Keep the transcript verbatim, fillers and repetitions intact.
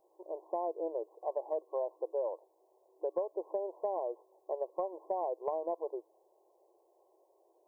and side image of a head for us to build. They're both the same size, and the front and side line up with each